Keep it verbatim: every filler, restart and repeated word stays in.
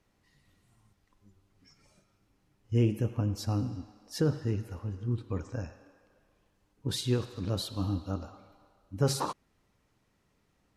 एक दफ़ा इंसान सिर्फ एक दफ़ा दुरूद पढ़ता है, उसी वक्त अल्लाह सुब्हानहू व तआला दस